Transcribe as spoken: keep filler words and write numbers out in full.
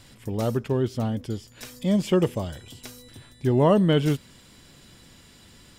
for laboratory scientists and certifiers. The alarm measures